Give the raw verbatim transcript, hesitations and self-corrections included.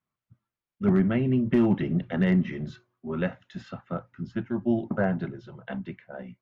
The remaining building and engines were left to suffer considerable vandalism and decay.